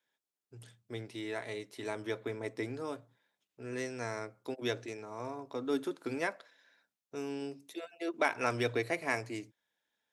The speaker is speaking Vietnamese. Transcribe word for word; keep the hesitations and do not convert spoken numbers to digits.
Mình thì lại chỉ làm việc về máy tính thôi, nên là công việc thì nó có đôi chút cứng nhắc. Ừm, chứ như bạn làm việc với khách hàng thì